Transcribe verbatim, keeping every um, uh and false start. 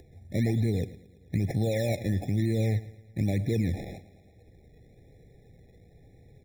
and they do it. And it's raw, and it's real, and my goodness.